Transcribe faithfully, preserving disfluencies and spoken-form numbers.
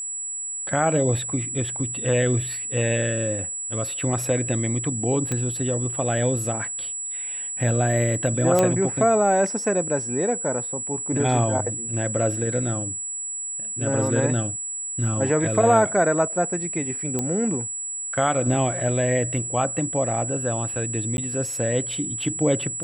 Cara, eu escutei, eu, escute- é, eu, é, eu assisti uma série também muito boa, não sei se você já ouviu falar, é Ozark. Ela é também uma Já série um ouviu pouco. falar? Essa série é brasileira, cara? Só por Não, curiosidade. não é brasileira, não. Não é Não, brasileira, né? não. Mas Não, já ouvi ela falar, é. cara. Ela trata de quê? De fim do mundo? Cara, não, ela é, tem quatro temporadas, é uma série de dois mil e dezessete, e dezessete, e tipo, é tipo